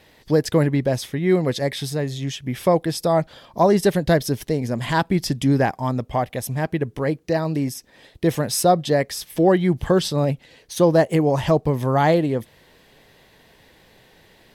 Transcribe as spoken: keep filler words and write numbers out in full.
what's going to be best for you and which exercises you should be focused on, all these different types of things. I'm happy to do that on the podcast. I'm happy to break down these different subjects for you personally so that it will help a variety of